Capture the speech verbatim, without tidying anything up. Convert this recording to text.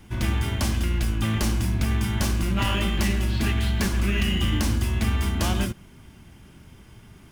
nineteen sixty-three